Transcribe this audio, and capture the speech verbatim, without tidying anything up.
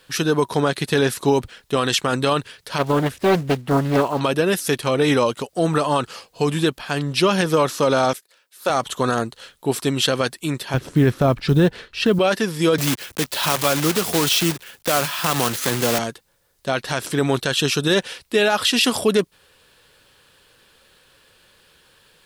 شده با کمک تلسکوپ دانشمندان توانستند به دنیا آمدن ستاره‌ای را که عمر آن حدود پنجاه هزار سال است ثبت کنند. گفته می شود این تصویر ثبت شده شباهت زیادی به تولد خورشید در همان سن دارد. در تصویر منتشر شده درخشش خود